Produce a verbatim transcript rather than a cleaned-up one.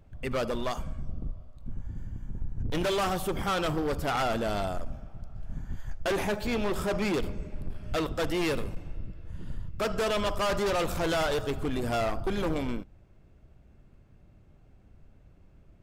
عباد الله، إن الله سبحانه وتعالى الحكيم الخبير القدير قدر مقادير الخلائق كلها كلهم